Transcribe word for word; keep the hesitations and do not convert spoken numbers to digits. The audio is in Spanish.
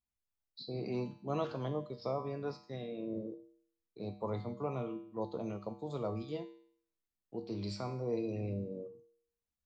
Sí, y bueno, también lo que estaba viendo es que, eh, por ejemplo, en el, otro- en el campus de la Villa utilizan de